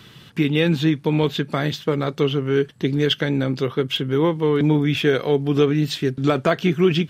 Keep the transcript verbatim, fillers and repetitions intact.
pieniędzy i pomocy państwa na to, żeby tych mieszkań nam trochę przybyło, bo mówi się o budownictwie dla takich ludzi,